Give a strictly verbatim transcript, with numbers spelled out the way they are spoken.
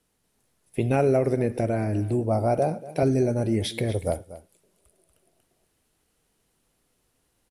Final-laurdenetara heldu bagara talde lanari esker da.